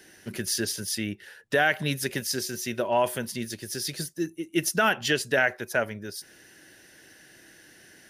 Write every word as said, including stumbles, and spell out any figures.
consistency. Dak needs the consistency. The offense needs the consistency because it, it's not just Dak that's having this